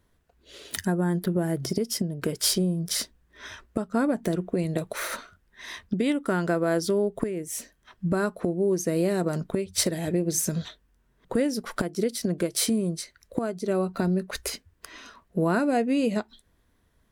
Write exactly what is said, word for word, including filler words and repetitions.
Abantu bagira ekiniga kingi bakaba batarikwenda kufa birukanga baaza ow'okwezi bakubuuza yaaba nikwe kiraabe buzima. Okwezi kukagira ekiniga kingi kwagira wakame kuti waababiiha.